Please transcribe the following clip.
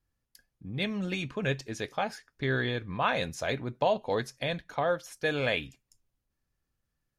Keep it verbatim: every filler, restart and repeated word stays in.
Nimli Punit is a Classic period Mayan site with ball courts and carved stelae.